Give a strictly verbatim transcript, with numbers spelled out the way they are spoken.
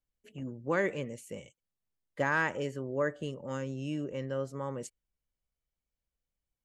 you were innocent. God is working on you in those moments.